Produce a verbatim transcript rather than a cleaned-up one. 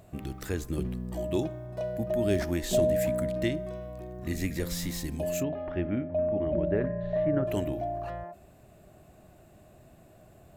de treize notes en Do. Vous pourrez jouer sans difficulté les exercices et morceaux prévus pour un modèle six notes en Do.